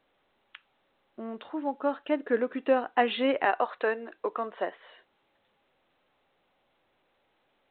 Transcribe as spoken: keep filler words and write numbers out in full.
On trouve encore quelques locuteurs âgés à Horton, au Kansas.